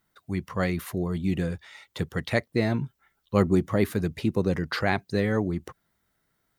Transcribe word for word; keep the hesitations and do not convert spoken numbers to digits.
We pray for you to, to protect them. Lord, we pray for the people that are trapped there. We